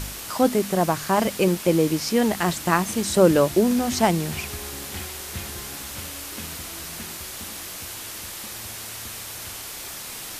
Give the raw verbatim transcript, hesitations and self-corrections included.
Dejó de trabajar en televisión hasta hace solo unos años.